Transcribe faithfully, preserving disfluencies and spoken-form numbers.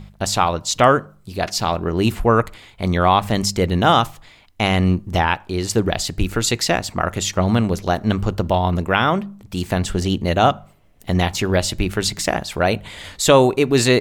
a solid start, you got solid relief work, and your offense did enough. And that is the recipe for success. Marcus Stroman was letting them put the ball on the ground. The defense was eating it up. And that's your recipe for success, right? So it was a